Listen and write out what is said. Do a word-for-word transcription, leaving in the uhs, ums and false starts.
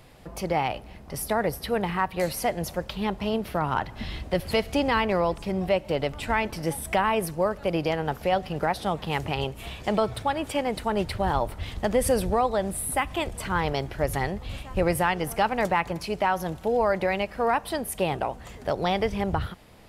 today to start his two and a half year sentence for campaign fraud. The fifty-nine-year-old convicted of trying to disguise work that he did on a failed congressional campaign in both twenty ten and twenty twelve. Now, this is Rowland's second time in prison. He resigned as governor back in two thousand four during a corruption scandal that landed him behind.